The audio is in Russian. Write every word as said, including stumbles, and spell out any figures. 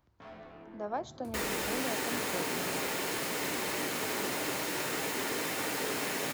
Давай что-нибудь более конкретное.